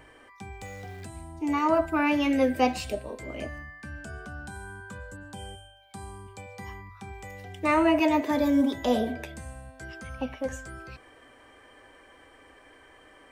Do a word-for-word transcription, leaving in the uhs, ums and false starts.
Now we're pouring in the vegetable oil. Now we're gonna put in the egg.